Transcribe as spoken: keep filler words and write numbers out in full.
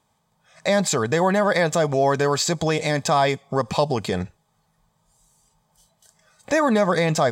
Answer: they were never anti-war, they were simply anti-Republican. They were never anti